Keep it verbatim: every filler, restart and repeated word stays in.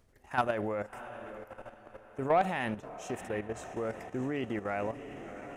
how they work. The right-hand shift levers work the rear derailleur,